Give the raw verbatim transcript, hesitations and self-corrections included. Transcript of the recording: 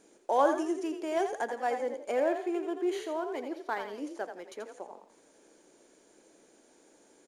all these details, otherwise an error field will be shown when you finally submit your form.